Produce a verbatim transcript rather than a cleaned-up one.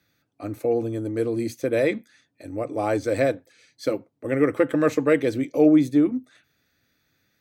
unfolding in the Middle East today and what lies ahead. So we're going to go to a quick commercial break, as we always do.